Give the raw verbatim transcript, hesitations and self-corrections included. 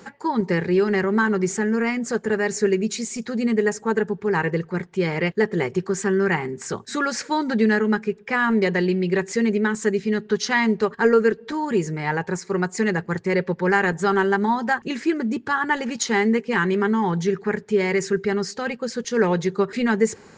Racconta il rione romano di San Lorenzo attraverso le vicissitudini della squadra popolare del quartiere, l'Atletico San Lorenzo. Sullo sfondo di una Roma che cambia dall'immigrazione di massa di fine Ottocento all'overtourism e alla trasformazione da quartiere popolare a zona alla moda, il film dipana le vicende che animano oggi il quartiere sul piano storico e sociologico, fino ad